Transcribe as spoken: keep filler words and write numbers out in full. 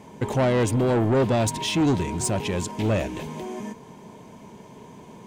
requires more robust shielding such as lead.